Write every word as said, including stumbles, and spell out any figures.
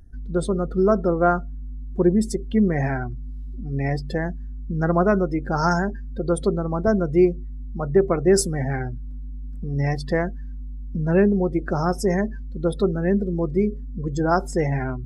तो दोस्तों नथुल्ला दर्रा पूर्वी सिक्किम में है। नेक्स्ट है नर्मदा नदी कहाँ है, तो दोस्तों नर्मदा नदी मध्य प्रदेश में है। नेक्स्ट है नरेंद्र मोदी कहाँ से हैं, तो दोस्तों नरेंद्र मोदी गुजरात से हैं।